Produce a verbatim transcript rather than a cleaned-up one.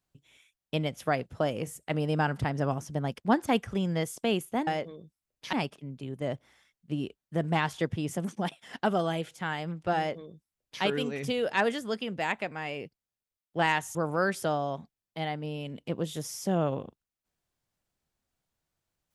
in its right place. I mean, the amount of times I've also been like, once I clean this space, then mm-hmm. I can do the the the masterpiece of like of a lifetime. But mm-hmm. I think too, I was just looking back at my last reversal, and I mean, it was just so